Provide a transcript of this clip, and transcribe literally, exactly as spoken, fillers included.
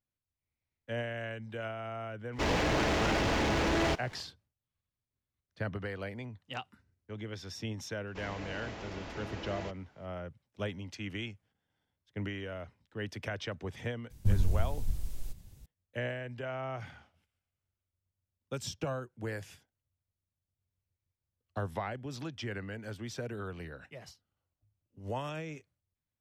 And uh, then we'll X, Tampa Bay Lightning. Yeah. He'll give us a scene setter down there. Does a terrific job on uh, Lightning T V. It's going to be uh, great to catch up with him as well. And uh, let's start with our vibe was legitimate, as we said earlier. Yes. Why